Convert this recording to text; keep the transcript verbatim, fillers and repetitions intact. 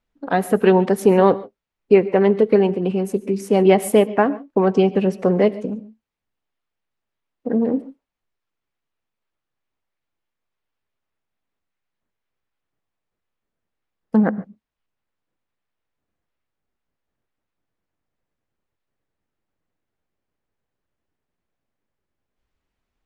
a esta pregunta, sino directamente que la inteligencia artificial ya sepa cómo tiene que responderte. Uh-huh. Uh-huh.